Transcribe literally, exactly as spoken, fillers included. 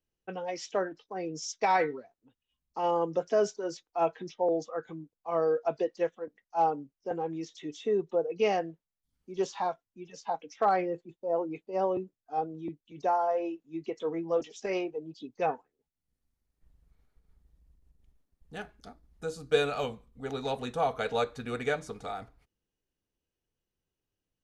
when I started playing Skyrim. Um, Bethesda's uh, controls are com are a bit different um, than I'm used to too. But again, you just have you just have to try, and if you fail, you fail. Um, you you die. You get to reload your save, and you keep going. Yeah, this has been a really lovely talk. I'd like to do it again sometime.